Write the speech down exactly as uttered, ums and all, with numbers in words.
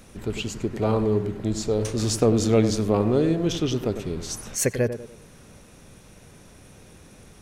Te wszystkie plany, obietnice zostały zrealizowane i myślę, że tak jest. Sekret